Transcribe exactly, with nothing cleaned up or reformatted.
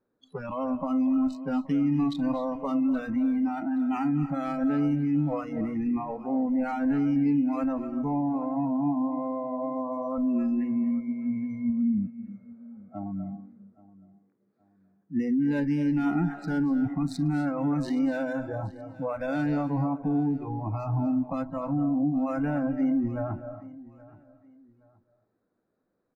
صراطا مستقيما صراط الذين أنعمت عليهم غير المغضوب عليهم ولا الضالين آمين. للذين أحسنوا الحسنى وزيادة ولا يرهق وجوههم قتر ولا ذلة